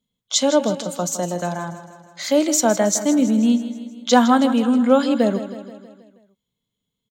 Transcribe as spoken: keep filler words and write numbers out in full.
چرا با تو فاصله دارم؟ خیلی ساده است، نمی‌بینی؟ جهان بیرون راهی به رو